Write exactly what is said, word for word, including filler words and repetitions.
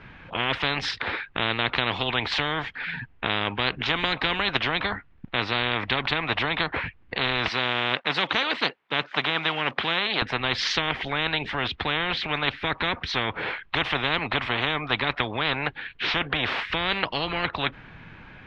offense, uh, not kind of holding serve. Uh, but Jim Montgomery, the drinker, as I have dubbed him, the drinker, is uh, is okay with it. That's the game they want to play. It's a nice soft landing for his players when they fuck up. So good for them, good for him. They got the win. Should be fun. Allmark look.